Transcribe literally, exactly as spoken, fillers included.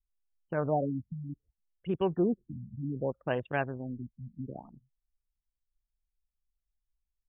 so that people do see in the workplace rather than be down.